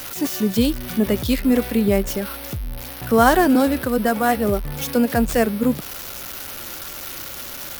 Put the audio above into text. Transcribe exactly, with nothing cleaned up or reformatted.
с людей на таких мероприятиях. Клара Новикова добавила, что на концерт группы